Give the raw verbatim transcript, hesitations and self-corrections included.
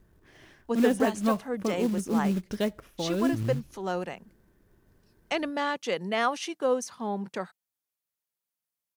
what the rest of her day was like, she would have been floating. And imagine, now she goes home to